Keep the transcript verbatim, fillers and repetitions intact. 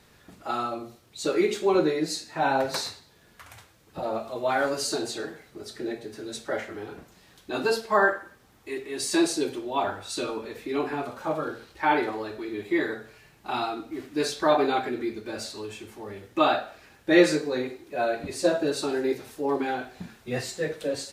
Um, so each one of these has uh, a wireless sensor that's connected to this pressure mat. Now this part is sensitive to water, so if you don't have a covered patio like we do here, um, this is probably not going to be the best solution for you. But basically, uh, you set this underneath a floor mat, you stick this